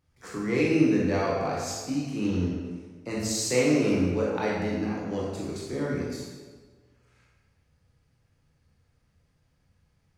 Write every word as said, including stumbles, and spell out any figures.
creating the doubt by speaking and saying what I did not want to experience.